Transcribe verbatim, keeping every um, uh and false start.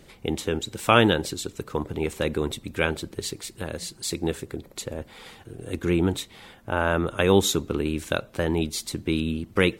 in terms of the finances of the company if they're going to be granted this uh, significant uh, agreement. Um, I also believe that there needs to be break